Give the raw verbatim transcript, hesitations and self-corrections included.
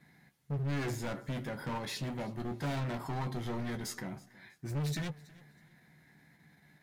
Jest zapita, hałaśliwa, brutalna, hołota żołnierska. Zniszczyli